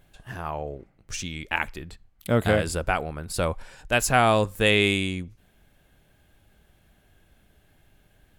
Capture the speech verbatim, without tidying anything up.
how she acted okay. as a Batwoman. So that's how they